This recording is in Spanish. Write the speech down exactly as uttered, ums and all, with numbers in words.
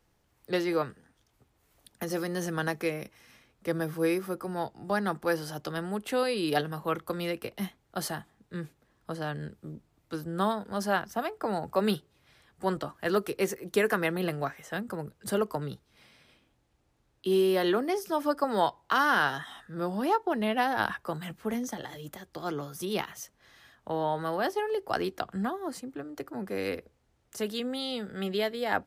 les digo, ese fin de semana que, que me fui fue como, bueno, pues, o sea, tomé mucho y a lo mejor comí de que, eh, o sea, mm, o sea, pues no, o sea, ¿saben? Como comí, punto. Es lo que es, quiero cambiar mi lenguaje, ¿saben? Como solo comí. Y el lunes no fue como, ah, me voy a poner a comer pura ensaladita todos los días. O me voy a hacer un licuadito. No, simplemente como que seguí mi, mi día a día.